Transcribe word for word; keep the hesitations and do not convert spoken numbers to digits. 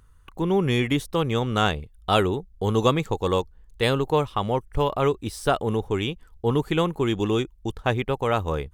কোনো নিৰ্দিষ্ট নিয়ম নাই, আৰু অনুগামীসকলক তেওঁলোকৰ সামৰ্থ্য আৰু ইচ্ছা অনুসৰি অনুশীলন কৰিবলৈ উৎসাহিত কৰা হয়।